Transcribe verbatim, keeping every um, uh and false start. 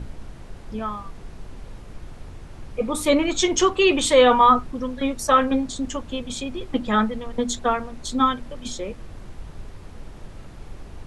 Ya. E bu senin için çok iyi bir şey ama kurumda yükselmen için çok iyi bir şey değil mi? Kendini öne çıkarman için harika bir şey.